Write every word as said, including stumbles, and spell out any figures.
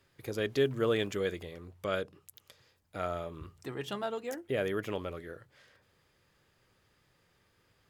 because I did really enjoy the game, but... Um, the original Metal Gear? Yeah, the original Metal Gear.